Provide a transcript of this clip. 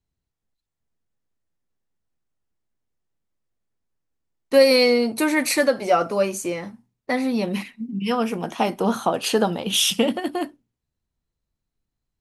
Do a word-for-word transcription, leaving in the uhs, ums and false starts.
对，就是吃的比较多一些，但是也没没有什么太多好吃的美食。